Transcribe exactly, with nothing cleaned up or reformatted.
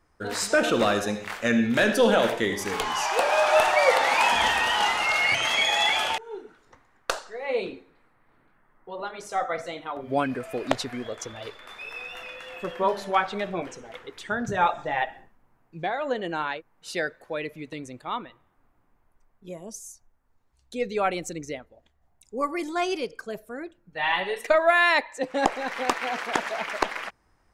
specializing in mental health cases. Great. Well, let me start by saying how wonderful each of you look tonight. For folks watching at home tonight, it turns out that Marilyn and I share quite a few things in common. Yes. Give the audience an example. We're related, Clifford. That is correct.